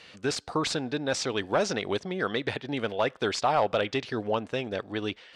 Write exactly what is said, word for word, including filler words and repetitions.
this person didn't necessarily resonate with me, or maybe I didn't even like their style, but I did hear one thing that really